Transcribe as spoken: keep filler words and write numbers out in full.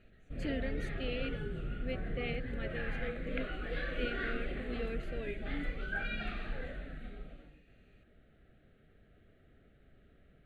Children stayed with their mothers until they were two years old.